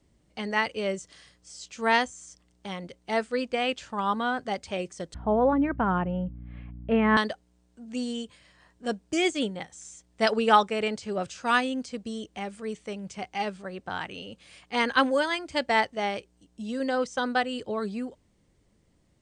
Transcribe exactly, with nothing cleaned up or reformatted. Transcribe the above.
and that is stress and everyday trauma that takes a toll on your body, and the the busyness that we all get into of trying to be everything to everybody. And I'm willing to bet that you know somebody, or you